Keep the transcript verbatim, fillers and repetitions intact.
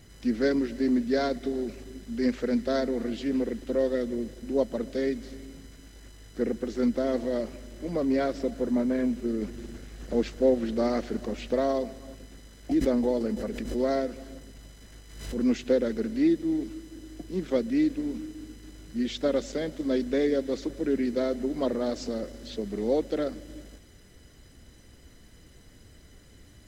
Tivemos de imediato de enfrentar o regime retrógrado do apartheid, que representava uma ameaça permanente aos povos da África Austral e da Angola em particular, por nos ter agredido, invadido e estar assente na ideia da superioridade de uma raça sobre outra.